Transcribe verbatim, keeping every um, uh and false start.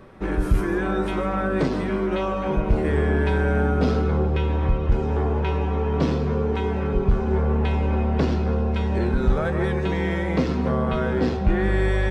It feels like you don't care. Enlighten me, my dear.